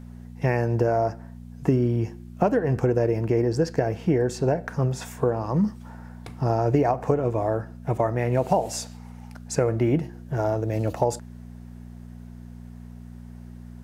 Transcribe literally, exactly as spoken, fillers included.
And uh, the other input of that AND gate is this guy here, so that comes from uh, the output of our, of our manual pulse. So indeed, uh, the manual pulse